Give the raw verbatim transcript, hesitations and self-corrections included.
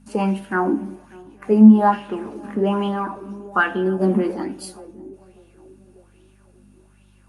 Change from Crimea to Crimea for legal reasons.